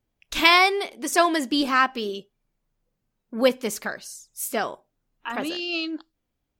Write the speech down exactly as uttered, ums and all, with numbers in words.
Can the Somas be happy with this curse still present? I mean,